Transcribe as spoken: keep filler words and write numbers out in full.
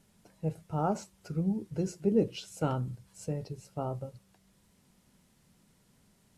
"Have passed through this village, son," said his father.